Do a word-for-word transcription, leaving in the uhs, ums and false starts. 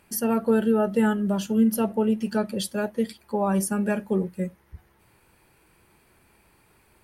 bezalako herri batean basogintza politikak estrategikoa izan beharko luke.